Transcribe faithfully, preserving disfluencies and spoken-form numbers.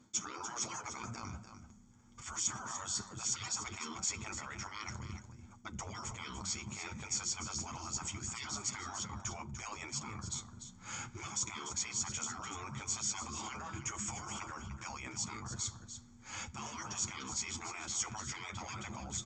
Screens were flat about them. For servers, the size of a galaxy can vary dramatically. A dwarf galaxy can consist of as little as a few thousand stars up to a billion stars. Most galaxies, such as our own, consist of one hundred to four hundred billion stars. The largest galaxies, known as supergiant ellipticals,